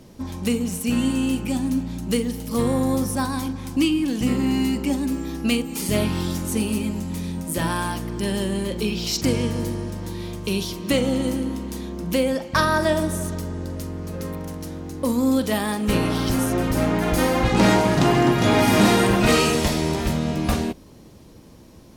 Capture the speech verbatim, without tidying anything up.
Will siegen, will froh sein, nie lügen. Mit sechzehn sagte ich still, ich will, will alles oder nichts.